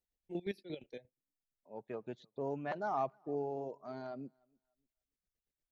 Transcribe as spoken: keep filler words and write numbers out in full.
Movies पे करते हैं। ओके ओके, तो मैं ना आपको